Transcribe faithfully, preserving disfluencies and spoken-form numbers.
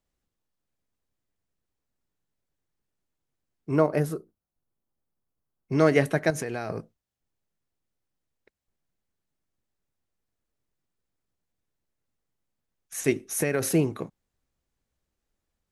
No, eso, no, ya está cancelado. Sí, cero cinco.